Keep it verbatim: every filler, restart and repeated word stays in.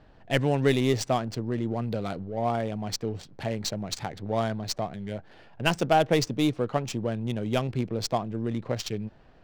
everyone really is starting to really wonder, like, why am I still paying so much tax? Why am I starting? Uh, and that's a bad place to be for a country when, you know, young people are starting to really question